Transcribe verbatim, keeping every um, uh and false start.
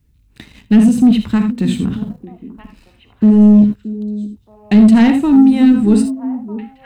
Lass es mich praktisch machen. Ein Teil von mir wusste,